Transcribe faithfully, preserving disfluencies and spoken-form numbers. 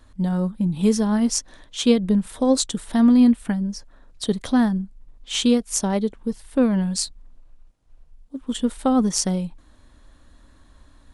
No, in his eyes, she had been false to family and friends, to the clan. She had sided with foreigners. What would her father say?